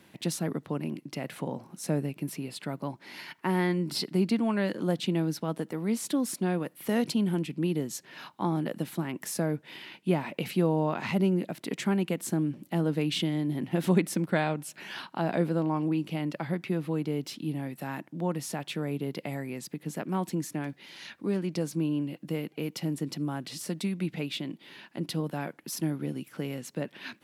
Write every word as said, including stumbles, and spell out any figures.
just like reporting dead fall, so they can see a struggle. And they did want to let you know as well that there is still snow at thirteen hundred meters on the flank. So yeah, if you're heading, trying to get some elevation and avoid some crowds uh, over the long weekend, I hope you avoided, you know, that water saturated areas, because that melting snow really does mean that it turns into mud. So do be patient until that snow really clears. But